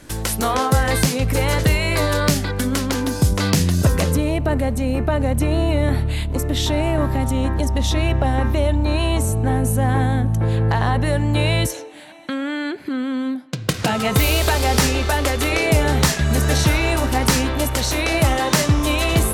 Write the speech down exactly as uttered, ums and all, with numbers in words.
снова секреты. Погоди, погоди, погоди, не спеши уходить, не спеши, повернись назад, обернись. М-м-м. Погоди, погоди, погоди, не спеши уходить, не спеши, обернись.